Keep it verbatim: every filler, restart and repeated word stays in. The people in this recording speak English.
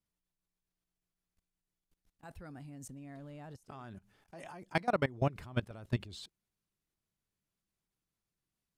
I throw my hands in the air, Lee. I just. Oh, I know. I, I, I got to make one comment that I think is